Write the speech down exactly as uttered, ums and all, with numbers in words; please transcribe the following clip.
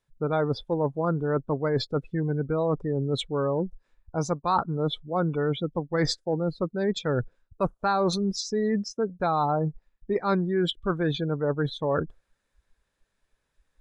that I was full of wonder at the waste of human ability in this world, as a botanist wonders at the wastefulness of nature, the thousand seeds that die, the unused provision of every sort.